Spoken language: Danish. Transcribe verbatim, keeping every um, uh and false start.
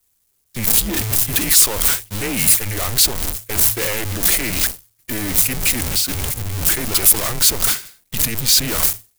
Det er fint, det er for lag af nuancer, at der er en lokal øh, genkendelse, nogle lokale referencer i det, vi ser.